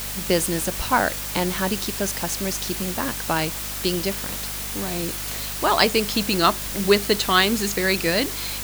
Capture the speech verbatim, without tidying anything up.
business apart? And how do you keep those customers keeping back by being different? Right. Well, I think keeping up with the times is very good.